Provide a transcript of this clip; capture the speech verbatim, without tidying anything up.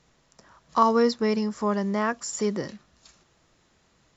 Always waiting for the next season.